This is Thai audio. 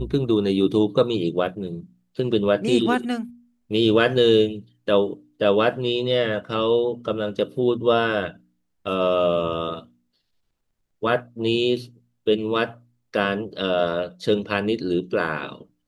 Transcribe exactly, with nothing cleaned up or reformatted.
เพิ่งดูใน YouTube ก็มีอีกวัดหนึ่งซึ่งเป็นวัดมีที่อีกวัดหนึ่งมีอีกวัดหนึ่งแต่แต่วัดนี้เนี่ยเขากำลังจะพูดว่าเอ่อวัดนี้เป็นวัดการเอ่อเชิงพาณิชย์หรือเปล่า